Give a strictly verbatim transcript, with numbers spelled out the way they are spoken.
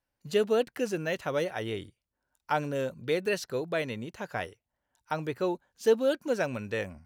जोबोद गोजोन्नाय थाबाय आयै, आंनो बे ड्रेसखौ बायनायनि थाखाय। आं बेखौ जोबोद मोजां मोनदों।